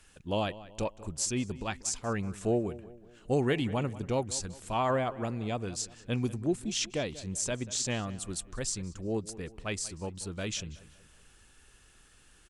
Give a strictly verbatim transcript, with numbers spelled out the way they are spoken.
At light, Dot could see the blacks hurrying forward. Already one of the dogs had far outrun the others, and with wolfish gait and savage sounds was pressing towards their place of observation.